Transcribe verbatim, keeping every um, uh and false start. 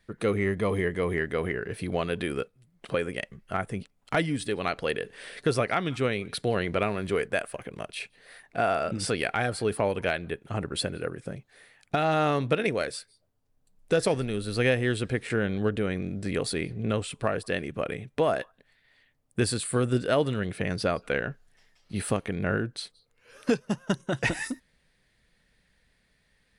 go here, go here, go here, go here. If you want to do the play the game, I think I used it when I played it because like I'm enjoying exploring, but I don't enjoy it that fucking much. Uh, mm. So yeah, I absolutely followed a guide and did one hundred percent of everything. Um, but anyways, that's all the news. It's like, yeah, here's a picture, and we're doing D L C. No surprise to anybody, but this is for the Elden Ring fans out there. You fucking nerds.